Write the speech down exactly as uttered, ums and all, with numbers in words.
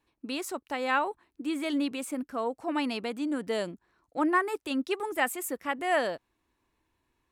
बे सप्तायाव डिजेलनि बेसेनखौ खमायनाय बायदि नुदों। अन्नानै टेंकि बुंजासे सोखादो।